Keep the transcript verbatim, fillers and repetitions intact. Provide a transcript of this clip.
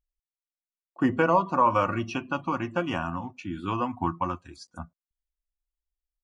Qui però trova il ricettatore italiano ucciso da un colpo alla testa.